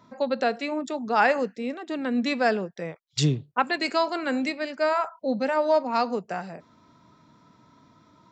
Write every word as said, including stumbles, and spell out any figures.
आपको बताती हूँ, जो गाय होती है ना, जो नंदी बैल होते हैं, जी। आपने देखा होगा नंदी बैल का उभरा हुआ भाग होता है।